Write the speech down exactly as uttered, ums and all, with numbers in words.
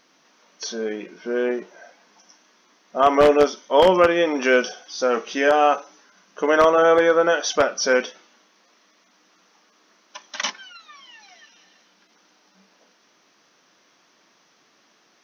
T V. Ramona's already injured, so Kiar coming on earlier than expected.